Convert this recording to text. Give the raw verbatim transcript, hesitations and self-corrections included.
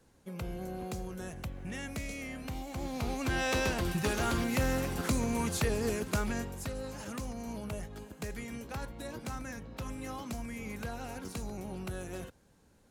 میمونه نمیمونه دلم یه کوچه غم تهرونه ببین قد غم دنیامو میلرزونه